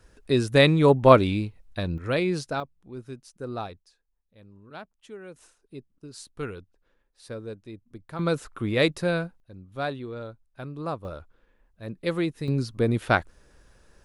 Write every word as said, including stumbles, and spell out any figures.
is then your body, and raised up with its delight, enraptureth it the spirit, so that it becometh creator, and valuer, and lover, and everything's benefactor.